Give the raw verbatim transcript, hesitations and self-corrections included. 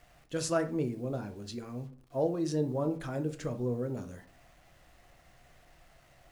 Just like me when I was young, always in one kind of trouble or another.